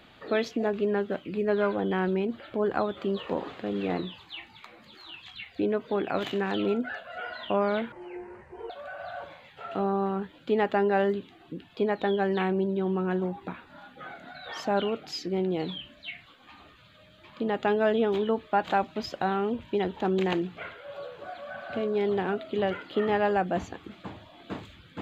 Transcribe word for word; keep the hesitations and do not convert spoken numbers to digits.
first na ginag ginagawa namin, pull outing po. Ganyan. Pino-pull out namin or uh, tinatanggal tinatanggal namin yung mga lupa sa roots. Ganyan. Tinatanggal yung lupa tapos ang pinagtamnan. Ganyan na ang kinalalabasan.